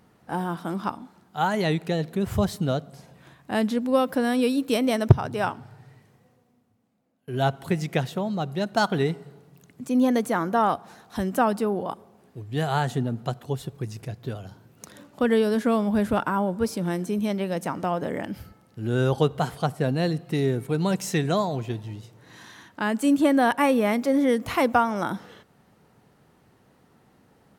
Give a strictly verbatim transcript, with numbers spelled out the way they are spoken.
啊，很好。Ah, il y a eu quelques fausses notes. 呃，只不过可能有一点点的跑调。La prédication m'a bien parlé. 今天的讲道很造就我。Ou bien, ah, je n'aime pas trop ce prédicateur là. 或者有的时候我们会说啊，我不喜欢今天这个讲道的人。Le repas fraternel était vraiment excellent aujourd'hui. 啊，今天的爱言真是太棒了。